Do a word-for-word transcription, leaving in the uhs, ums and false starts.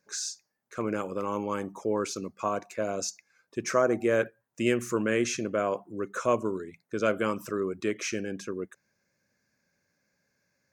coming out with an online course and a podcast to try to get the information about recovery, because I've gone through addiction into recovery.